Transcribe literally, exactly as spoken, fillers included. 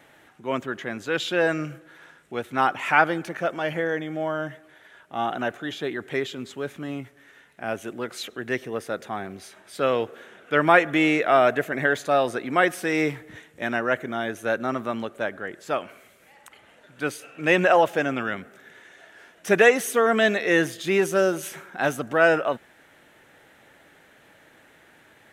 going through a transition with not having to cut my hair anymore, uh, and I appreciate your patience with me as it looks ridiculous at times. So there might be uh, different hairstyles that you might see, and I recognize that none of them look that great. So just name the elephant in the room. Today's sermon is Jesus as the bread of